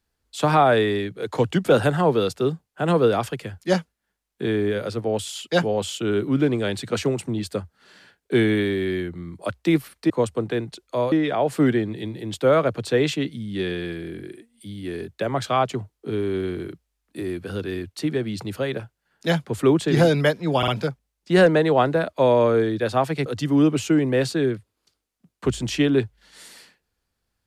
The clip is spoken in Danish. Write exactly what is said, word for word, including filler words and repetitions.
Så har øh, Kåre Dybvad, han har jo været afsted. Han har jo været i Afrika. Ja. Øh, altså vores, ja. vores øh, udlænding- og integrationsminister. Øh, og det, det er korrespondent. Og det affødte en, en, en større reportage i, øh, i øh, Danmarks Radio. Øh, øh, hvad hedder det? T V-avisen i fredag. Ja. På Flow T V. De havde en mand i Rwanda. De havde en mand i Rwanda og i deres Afrika, og de var ude at besøge en masse potentielle